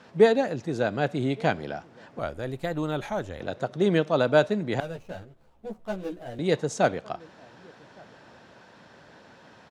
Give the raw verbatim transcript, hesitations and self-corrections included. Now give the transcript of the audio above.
بأداء التزاماته كاملة، وذلك دون الحاجة إلى تقديم طلبات بهذا الشأن وفقا للآلية السابقة.